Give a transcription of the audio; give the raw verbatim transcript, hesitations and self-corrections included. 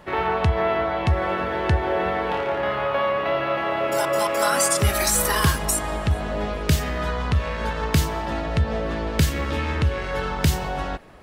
Lost never stops.